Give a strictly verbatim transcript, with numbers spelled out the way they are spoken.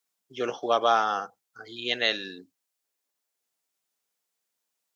Yo lo jugaba ahí en el...